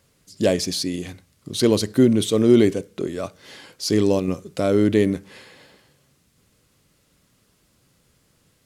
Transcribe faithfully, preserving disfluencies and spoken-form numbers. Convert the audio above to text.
jäisi siihen. Silloin se kynnys on ylitetty ja silloin tämä ydin